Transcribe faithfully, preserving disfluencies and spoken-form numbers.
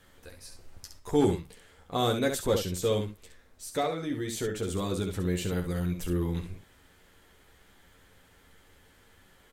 Thanks. Cool. Uh, next question. So, scholarly research as well as information I've learned through